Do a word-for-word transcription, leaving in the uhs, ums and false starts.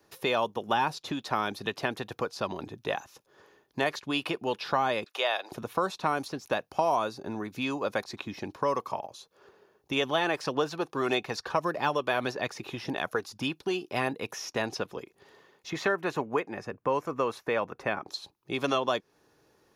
failed the last two times it attempted to put someone to death. Next week, it will try again for the first time since that pause and review of execution protocols. The Atlantic's Elizabeth Bruenig has covered Alabama's execution efforts deeply and extensively. She served as a witness at both of those failed attempts, even though, like